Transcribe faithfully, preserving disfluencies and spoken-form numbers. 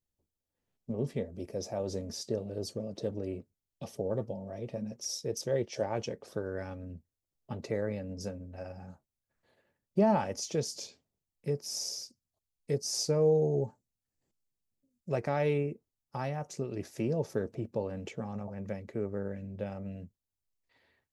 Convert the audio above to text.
move here because housing still is relatively affordable, right? And it's it's very tragic for um, Ontarians, and uh, yeah, it's just it's it's so like I I absolutely feel for people in Toronto and Vancouver, and um,